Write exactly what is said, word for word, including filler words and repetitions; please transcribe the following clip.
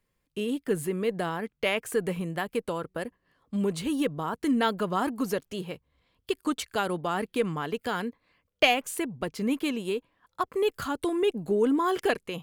ایک ذمہ دار ٹیکس دہندہ کے طور پر، مجھے یہ بات ناگوار گزرتی ہے کہ کچھ کاروبار کے مالکان ٹیکس سے بچنے کے لیے اپنے کھاتوں میں گول مال کرتے ہیں۔